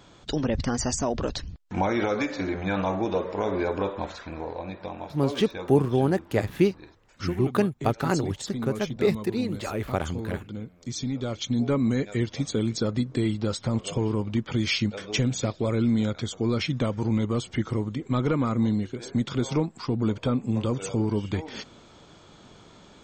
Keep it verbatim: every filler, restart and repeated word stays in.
სტუმრებთან სასაუბროთ. Мои родители меня на год отправили обратно в Цхинвал. Они там остались. पुराना कैफे लुकन पकान उच्च कदर बेहतरीन जाय फराहम करन. ისინი დარჩნენ და მე ერთი წელიწადი დეიდასთან ცხოვრობდი ფრიში. ჩემს საყვარელ მეათე სკოლაში დაბრუნებას ფიქრობდი, მაგრამ არ მიმიღეს. მითხრეს რომ მშობლებთან უნდა ვცხოვრობდე.